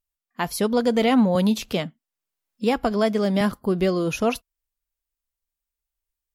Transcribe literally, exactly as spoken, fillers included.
А все благодаря Монечке. Я погладила мягкую белую шерсть